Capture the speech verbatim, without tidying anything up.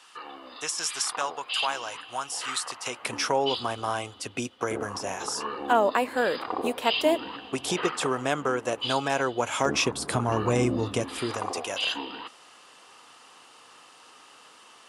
This is the spellbook Twilight once used to take control of my mind to beat Braeburn's ass. Oh, I heard. You kept it? We keep it to remember that no matter what hardships come our way, we'll get through them together.